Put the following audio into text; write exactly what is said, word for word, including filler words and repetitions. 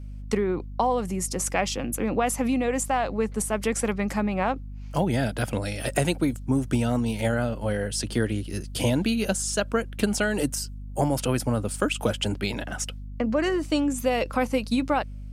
through all of these discussions. I mean, Wes, have you noticed that with the subjects that have been coming up? Oh, yeah, definitely. I, I think we've moved beyond the era where security can be a separate concern. It's almost always one of the first questions being asked. And what are the things that, Karthik, you brought